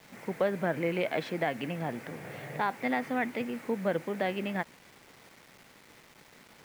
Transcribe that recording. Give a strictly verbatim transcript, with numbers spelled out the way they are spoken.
खूपच भरलेले असे दागिने घालतो. तर आपल्याला असं वाटतं की खूप भरपूर दागिने घाल